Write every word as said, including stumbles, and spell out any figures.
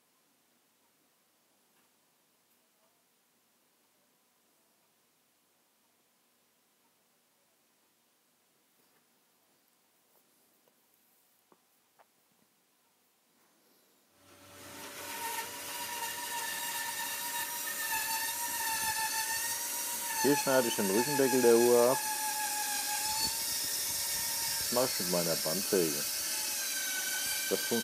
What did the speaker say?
Hier schneide ich den Rückendeckel der Uhr ab. Das mache ich mit meiner Bandsäge. Das funktioniert.